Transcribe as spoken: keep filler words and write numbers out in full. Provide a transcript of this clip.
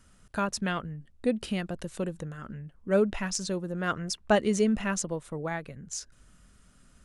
Cott's Mountain. Good camp at the foot of the mountain. Road passes over the mountains, but is impassable for wagons.